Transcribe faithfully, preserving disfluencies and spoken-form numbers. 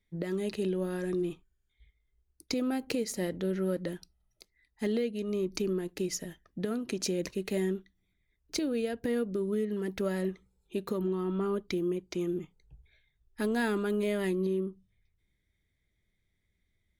dange ki lworo ni. Tim ma kisa do Rwoda, alegi ni tim ma kisa dong kicel keken, ci wiya pe obiwil matwal i kom ng'o ma otime timi. Ang'a ma ng'eyo anyim.